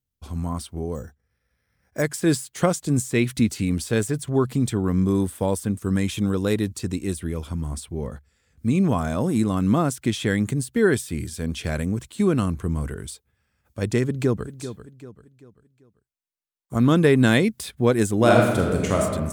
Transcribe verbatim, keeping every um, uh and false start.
Hamas war. X's Trust and Safety team says it's working to remove false information related to the Israel-Hamas war. Meanwhile, Elon Musk is sharing conspiracies and chatting with QAnon promoters. By David Gilbert. Gilbert, Gilbert, Gilbert, Gilbert. On Monday night, what is left of the Trust and